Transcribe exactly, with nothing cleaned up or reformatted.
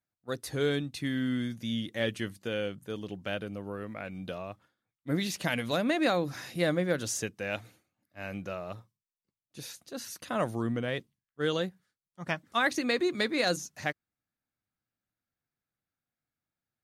return to the edge of the, the little bed in the room and uh, maybe just kind of like, maybe I'll, yeah, maybe I'll just sit there and uh, just just kind of ruminate, really. Okay. Oh, actually, maybe maybe as Hex